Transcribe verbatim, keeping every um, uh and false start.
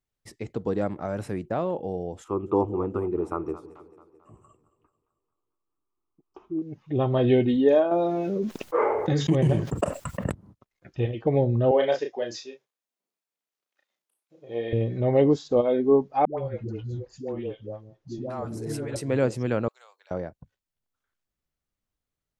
¿Esto podría haberse evitado o son todos momentos interesantes? La mayoría es buena, tiene como una buena secuencia. Eh, no me gustó algo. Ah, bueno, pero eso es un spoiler, ya, me- si, No, si- si me- decímelo, decímelo, no creo que la vea.